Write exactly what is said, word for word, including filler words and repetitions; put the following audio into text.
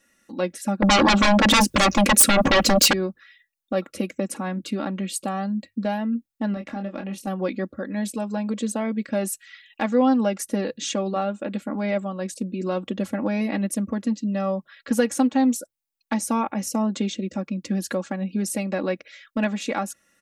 like to talk about love languages, but I think it's so important to like take the time to understand them and like kind of understand what your partner's love languages are, because everyone likes to show love a different way. Everyone likes to be loved a different way, and it's important to know, because like sometimes I saw I saw Jay Shetty talking to his girlfriend, and he was saying that like whenever she asks